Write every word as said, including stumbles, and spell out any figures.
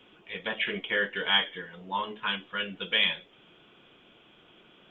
a veteran character actor and longtime friend of the band.